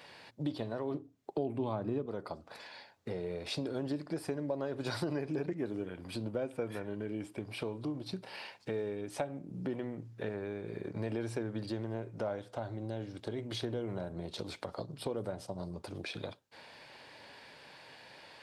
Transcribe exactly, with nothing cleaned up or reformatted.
bir kenara olduğu haliyle bırakalım. Ee, şimdi öncelikle senin bana yapacağın önerilere geri dönelim. Şimdi ben senden öneri istemiş olduğum için e, sen benim e, neleri sevebileceğime dair tahminler yürüterek bir şeyler önermeye çalış bakalım. Sonra ben sana anlatırım bir şeyler.